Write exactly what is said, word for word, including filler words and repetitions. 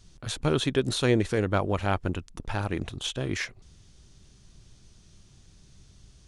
I suppose he didn't say anything about what happened at the Paddington station.